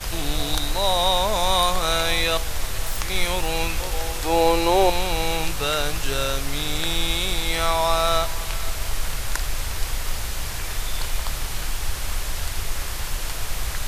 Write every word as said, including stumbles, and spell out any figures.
الله يغفر الذنوب جميعا